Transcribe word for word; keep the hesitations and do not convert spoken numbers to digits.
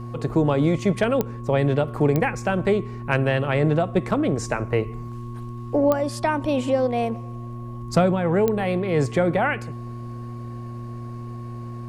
to call my YouTube channel, so I ended up calling that Stampy, and then I ended up becoming Stampy. What is Stampy's real name? So my real name is Joe Garrett.